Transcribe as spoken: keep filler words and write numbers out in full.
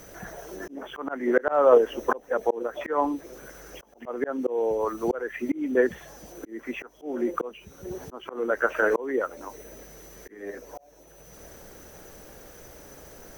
una zona liberada de su propia población, bombardeando lugares civiles, edificios públicos, no solo la Casa de Gobierno. Eh,